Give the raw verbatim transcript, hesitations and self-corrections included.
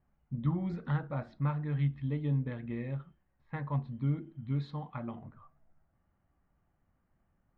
douze impasse Marguerite Leyenberger, cinquante-deux, deux cents à Langres